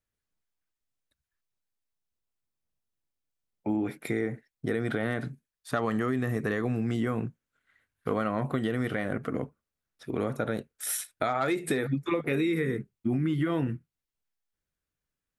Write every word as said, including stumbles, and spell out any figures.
Uh, es que Jeremy Renner, o sea, Bon Jovi necesitaría como un millón. Pero bueno, vamos con Jeremy Renner, pero seguro va a estar ahí. Ah, viste, justo lo que dije, un millón.